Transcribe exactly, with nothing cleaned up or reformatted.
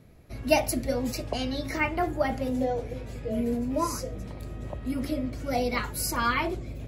get to build any kind of weapon you want. You can play it outside